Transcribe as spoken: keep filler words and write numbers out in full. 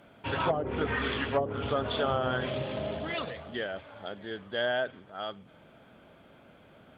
The clock sisters, You Brought the Sunshine. Really? Yeah, I did that. I